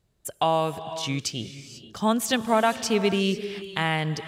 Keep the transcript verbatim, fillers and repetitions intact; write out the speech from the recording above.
of duty, constant productivity and